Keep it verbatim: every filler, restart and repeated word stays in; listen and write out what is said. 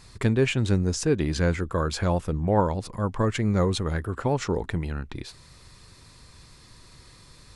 Conditions in the cities as regards health and morals are approaching those of agricultural communities.